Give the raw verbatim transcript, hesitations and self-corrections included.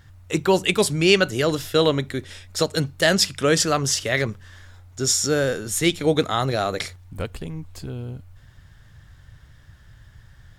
Ik was, ik was mee met heel de film. Ik, ik zat intens gekluisterd aan mijn scherm. Dus uh, zeker ook een aanrader. Dat klinkt... Uh...